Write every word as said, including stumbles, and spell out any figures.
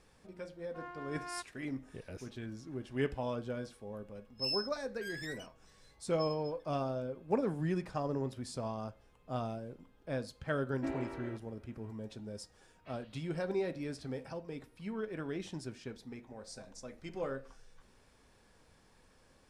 because we had to delay the stream, yes. which is which we apologize for, but but we're glad that you're here now. So uh, one of the really common ones we saw, uh, as Peregrine twenty-three was one of the people who mentioned this. Uh, do you have any ideas to make, help make fewer iterations of ships make more sense? Like people are.